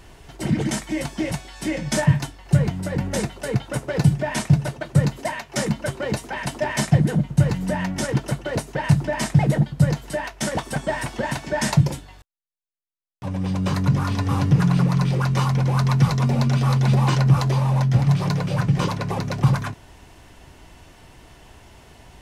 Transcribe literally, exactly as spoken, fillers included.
Get, get, get back. Break, break, break, break, break, break back. Break back, break, break, break back, back. Break back, break, break, break back, back. Break back, break, back, back, back.